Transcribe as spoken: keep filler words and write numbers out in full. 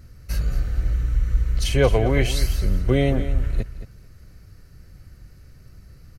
Tiɣwist wwin